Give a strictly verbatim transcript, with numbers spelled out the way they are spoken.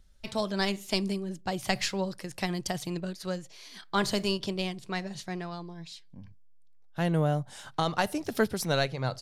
I told, and I same thing was bisexual because kind of testing the boats was on So I Think You Can Dance, my best friend Noelle Marsh. Hi, Noelle. Um, I think the first person that I came out to